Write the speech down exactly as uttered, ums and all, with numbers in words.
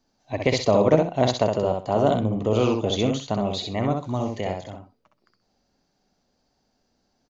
Aquesta obra ha estat adaptada en nombroses ocasions tant al cinema com al teatre.